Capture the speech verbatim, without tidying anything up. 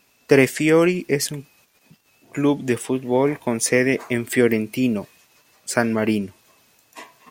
Tre Fiori es un club de fútbol con sede en Fiorentino, San Marino.